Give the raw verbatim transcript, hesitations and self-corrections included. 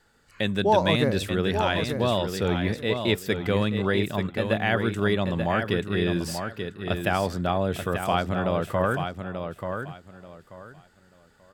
And the well, demand okay. is really high okay. as well. Really so, you, well. if so the going you, rate on the, going the average rate on the market is a thousand dollars for a five hundred dollar card, five hundred dollar card.